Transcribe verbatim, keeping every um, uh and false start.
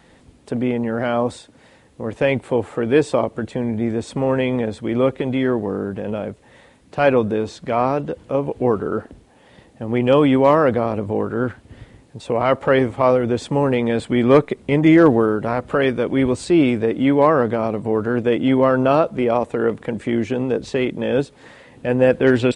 to be in your house. We're thankful for this opportunity this morning as we look into your word, and I've titled this, God of Order. And we know you are a God of order. And so I pray, Father, this morning as we look into your word, I pray that we will see that you are a God of order, that you are not the author of confusion that Satan is, and that there's a